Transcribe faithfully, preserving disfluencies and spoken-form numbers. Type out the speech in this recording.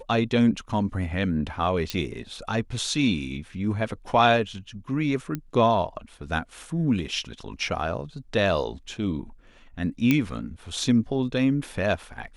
I don't comprehend how it is. I perceive you have acquired a degree of regard for that foolish little child, Adele, too, and even for simple Dame Fairfax.